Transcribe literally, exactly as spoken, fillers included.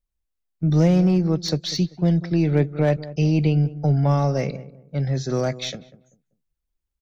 Blaney would subsequently regret aiding O'Malley in his election.